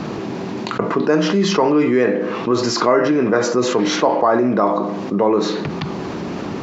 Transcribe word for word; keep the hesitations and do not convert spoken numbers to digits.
A potentially stronger yuan was discouraging investors from stockpiling dollars.